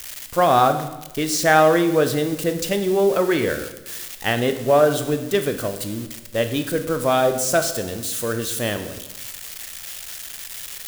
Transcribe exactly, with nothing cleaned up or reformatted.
Prague, his salary was in continual arrear, and it was with difficulty that he could provide sustenance for his family.